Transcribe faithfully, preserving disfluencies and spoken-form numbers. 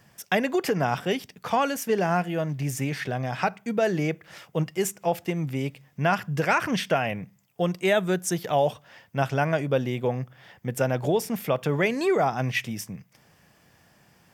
Eine gute Nachricht: Corlys Velaryon, die Seeschlange, hat überlebt und ist auf dem Weg nach Drachenstein. Und er wird sich auch nach langer Überlegung mit seiner großen Flotte Rhaenyra anschließen.